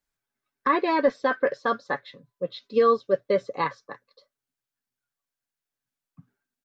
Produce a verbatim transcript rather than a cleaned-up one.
I'd add a separate subsection which deals with this aspect.